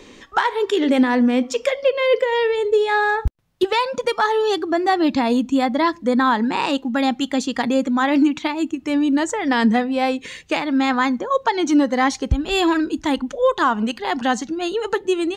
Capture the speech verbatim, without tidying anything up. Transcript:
बारह किल दे नाल मैं चिकन डिनर कर वेंदी आ। इवेंट दे बाहरों एक बंदा बैठा ही थी दरख्त दे नाल। मैं एक बड़ा पीका शिका दे मारन दी ट्राई कीते भी नजर ना आंदा भी आई। खैर मैं वन ते ओपन ने जिन्नो तराश कीते मैं हुण इत्था एक बोट आवेंदी क्रैब ग्रास च मैं इवें बद्दी वेंदी